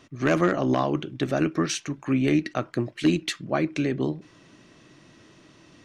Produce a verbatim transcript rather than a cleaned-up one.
Revver allowed developers to create a complete white label